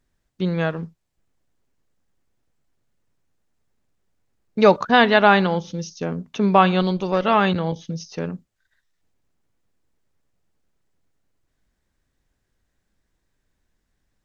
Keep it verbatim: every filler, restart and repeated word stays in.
Bilmiyorum. Yok, her yer aynı olsun istiyorum. Tüm banyonun duvarı aynı olsun istiyorum.